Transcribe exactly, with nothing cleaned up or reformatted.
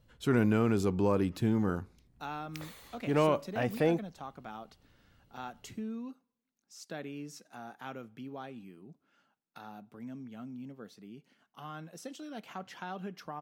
sort of known as a bloody tumor. Um, okay, you know, so today I we think... are going to talk about uh, two studies uh, out of B Y U, uh, Brigham Young University, on essentially like how childhood trauma